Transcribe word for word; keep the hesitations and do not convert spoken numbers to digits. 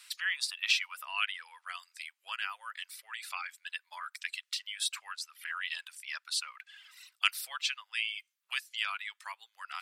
experienced an issue with audio around the one hour and forty-five minute mark that continues towards the very end of the episode. Unfortunately, with the audio problem, we're not